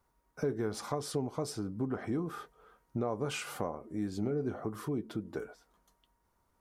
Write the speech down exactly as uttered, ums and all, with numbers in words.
Argaz xasum xas d bu leḥyuf neɣ d aceffar yezmer ad iḥulfu i tudert.